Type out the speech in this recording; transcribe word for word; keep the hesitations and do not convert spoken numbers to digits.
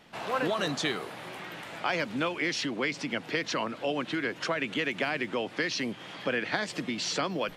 One and two. I have no issue wasting a pitch on oh and two to try to get a guy to go fishing, but it has to be somewhat